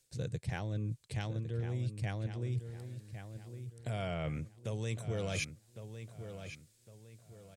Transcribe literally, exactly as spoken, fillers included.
the, the calen, calendarly, the calendly, calendly, um, the link where like, the link where like, the link where like.